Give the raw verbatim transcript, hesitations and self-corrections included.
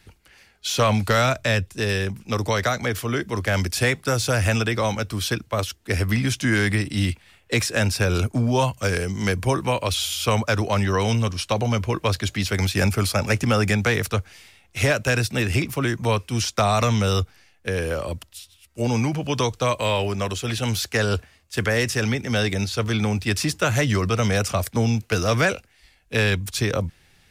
som gør, at øh, når du går i gang med et forløb, hvor du gerne vil tabe dig, så handler det ikke om, at du selv bare skal have viljestyrke i x antal uger øh, med pulver, og så er du on your own, når du stopper med pulver og skal spise, hvad kan man sige, anfølgelsesregn, rigtig mad igen bagefter. Her der er det sådan et helt forløb, hvor du starter med øh, at bruge nogle Nupo-produkter, og når du så ligesom skal tilbage til almindelig mad igen, så vil nogle diætister have hjulpet dig med at træffe nogle bedre valg øh, til at